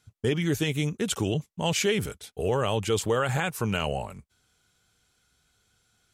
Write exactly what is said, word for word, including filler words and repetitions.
Maybe you're thinking, it's cool, I'll shave it, or I'll just wear a hat from now on.